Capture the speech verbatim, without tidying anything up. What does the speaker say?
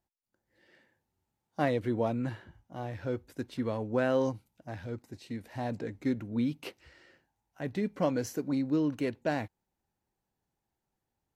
Hi everyone, I hope that you are well. I hope that you've had a good week. I do promise that we will get back